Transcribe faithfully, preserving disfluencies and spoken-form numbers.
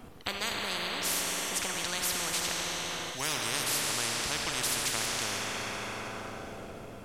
And that means there's going to be less moisture. Well, yes. I mean, people used to track the